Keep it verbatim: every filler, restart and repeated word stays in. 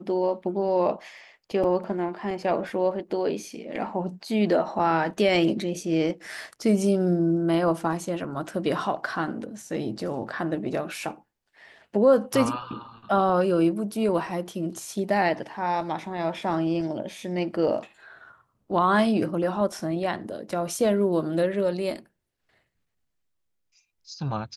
多，不过就可能看小说会多一些。然后剧的话，电影这些最近没有发现什么特别好看的，所以就看的比较少。不过最近啊，呃有一部剧我还挺期待的，它马上要上映了，是那个王安宇和刘浩存演的，叫《陷入我们的热恋》。是吗？